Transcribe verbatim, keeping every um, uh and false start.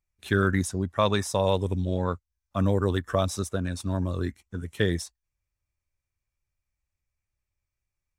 security. So we probably saw a little more unorderly process than is normally the case.